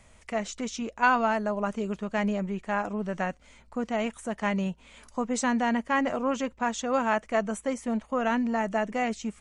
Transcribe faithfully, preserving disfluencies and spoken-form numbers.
کە شتێکی ئاوا لە وڵاتە یەکگرتووەکانی ئەمریکا ڕوودەدات. کۆتایی قسەکانی خۆپێشاندانەکان ڕۆژێک پاشەوە هات کە دەستەی سوێندخۆران لە دادگایەکی